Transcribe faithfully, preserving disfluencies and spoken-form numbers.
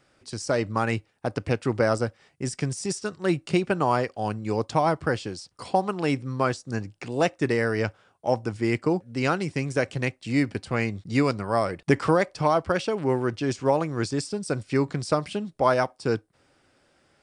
to save money at the petrol bowser is consistently keep an eye on your tyre pressures. Commonly the most neglected area of the vehicle, the only things that connect you between you and the road. The correct tyre pressure will reduce rolling resistance and fuel consumption by up to